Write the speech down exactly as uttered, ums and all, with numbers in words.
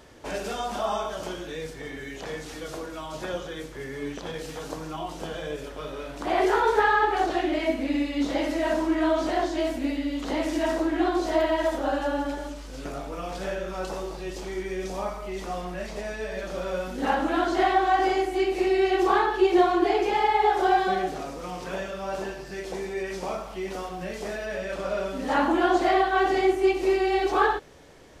La boulangère a des écus et moi